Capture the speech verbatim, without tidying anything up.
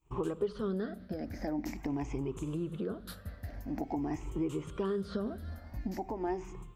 La persona tiene que estar un poquito más en equilibrio, un poco más de descanso, un poco más